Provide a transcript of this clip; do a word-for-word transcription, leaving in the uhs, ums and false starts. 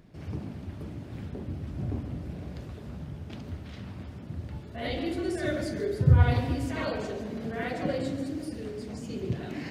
Thank you to the service groups providing these scholarships, and congratulations to the students receiving them.